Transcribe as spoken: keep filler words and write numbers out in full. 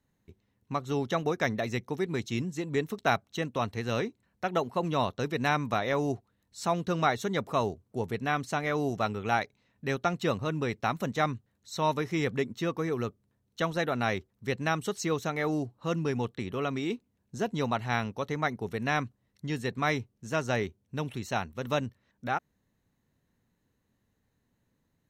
Mặc dù trong bối cảnh đại dịch cô vít mười chín diễn biến phức tạp trên toàn thế giới, tác động không nhỏ tới Việt Nam và e u, song thương mại xuất nhập khẩu của Việt Nam sang e u và ngược lại đều tăng trưởng hơn mười tám phần trăm so với khi hiệp định chưa có hiệu lực. Trong giai đoạn này, Việt Nam xuất siêu sang e u hơn mười một tỷ đô la Mỹ. Rất nhiều mặt hàng có thế mạnh của Việt Nam như dệt may, da giày, nông thủy sản, vân vân đã